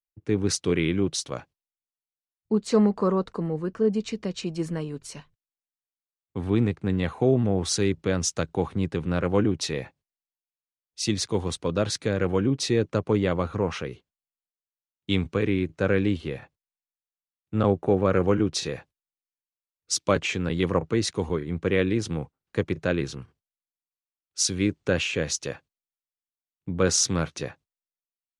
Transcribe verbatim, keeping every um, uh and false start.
Ти в історії людства. У цьому короткому викладі читачі дізнаються. Виникнення Homo sapiens та когнітивна революція. Сільськогосподарська революція та поява грошей. Імперії та релігія. Наукова революція. Спадщина європейського імперіалізму, капіталізм. Світ та щастя. Безсмертя.